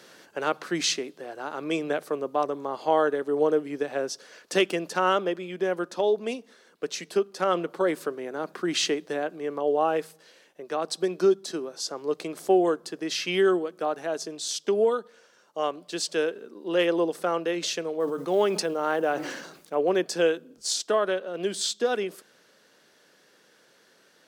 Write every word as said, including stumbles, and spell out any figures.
And I appreciate that. I mean that from the bottom of my heart. Every one of you that has taken time, maybe you never told me, but you took time to pray for me. And I appreciate that, me and my wife. And God's been good to us. I'm looking forward to this year, what God has in store. Um, just to lay a little foundation on where we're going tonight, I, I wanted to start a, a new study.